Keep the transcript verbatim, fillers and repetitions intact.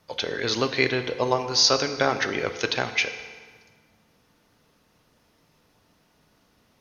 shelter is located along the southern boundary of the township.